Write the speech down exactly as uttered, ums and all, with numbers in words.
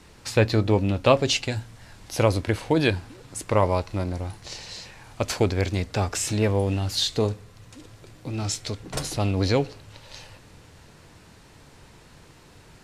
Кстати, удобно тапочки. Сразу при входе, справа от номера. От входа, вернее. Так, слева у нас что? У нас тут санузел.